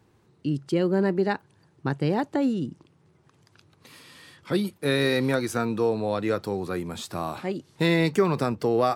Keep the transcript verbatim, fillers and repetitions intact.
いっちゃうがなびらまたやったい。はい、えー、宮城さんどうもありがとうございました。はい、えー、今日の担当は